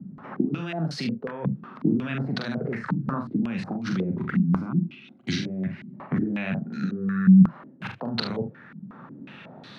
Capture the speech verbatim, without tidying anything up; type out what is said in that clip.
Uvedomujem si to, uvedomujem si to aj na takej skúsenosti mojej služby ako kňaza, že, že mm, v tomto roku